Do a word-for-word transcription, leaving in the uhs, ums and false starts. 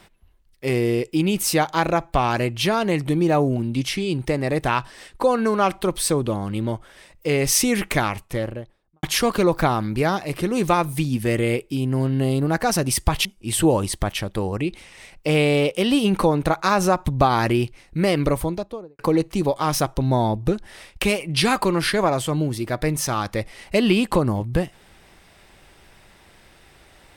eh, inizia a rappare già nel duemilaundici, in tenera età, con un altro pseudonimo, eh, Sir Carter. Ma ciò che lo cambia è che lui va a vivere in, un, in una casa di spacci- i suoi spacciatori, e, e lì incontra ASAP Bari, membro fondatore del collettivo ASAP Mob, che già conosceva la sua musica, pensate, e lì conobbe